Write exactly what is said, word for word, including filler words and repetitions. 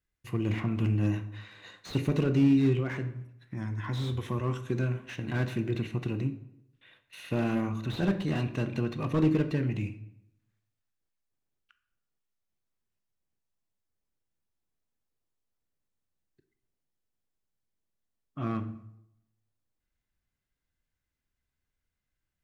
فل الحمد لله. بس الفترة دي الواحد يعني حاسس بفراغ كده عشان قاعد في البيت الفترة دي. فكنت بسألك يعني انت انت بتبقى فاضي كده بتعمل ايه؟ اه.